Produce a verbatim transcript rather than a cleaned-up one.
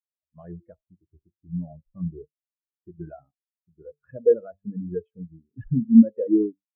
Mario Kart huit est effectivement en train de, c'est de la, de la très belle rationalisation du, du matériau